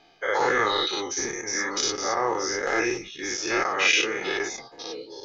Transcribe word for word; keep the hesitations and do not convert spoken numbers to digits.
yakorewe Abatutsi inzibutso zahoze ari Kiliziya amashuri meza